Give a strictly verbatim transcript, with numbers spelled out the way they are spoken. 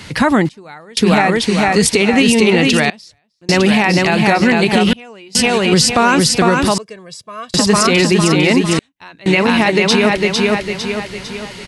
cover in two hours. Two we hours. Had, we had the State of the Union address. And then we had uh, Governor Nikki Haley's response to the Republican response to the State of the Union. And then we had the G O P.